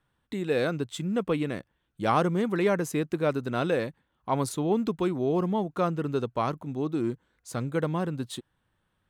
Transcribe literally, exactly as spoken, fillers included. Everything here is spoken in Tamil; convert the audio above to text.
போட்டில அந்த சின்ன பையன யாருமே விளையாட சேர்த்துக்காததுனால அவன் சோர்ந்து போய் ஓரமா உக்காந்திருந்தத பார்க்கும்போது சங்கடமா இருந்துச்சு.